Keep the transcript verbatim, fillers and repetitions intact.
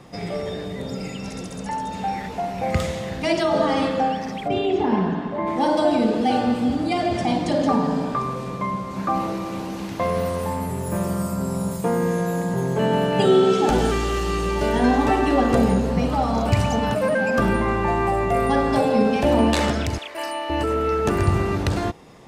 繼續係 B 場運動員零五一請進場。D 場誒，可唔可以叫運動員俾個號碼俾我？運動員嘅號碼。